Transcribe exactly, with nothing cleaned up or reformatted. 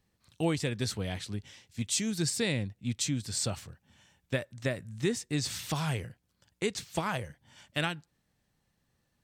Or he said it this way, actually. If you choose to sin, you choose to suffer. That that this is fire. It's fire. And I